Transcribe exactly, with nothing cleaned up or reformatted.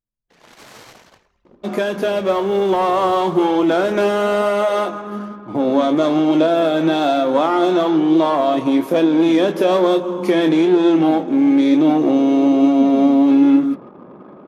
كتب الله لنا هو مولانا وعلى الله فليتوكل المؤمنون.